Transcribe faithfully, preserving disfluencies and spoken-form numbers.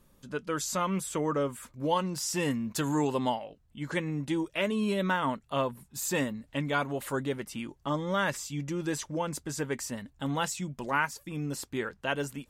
that there's some sort of one sin to rule them all. You can do any amount of sin and God will forgive it to you unless you do this one specific sin, unless you blaspheme the Spirit. That is the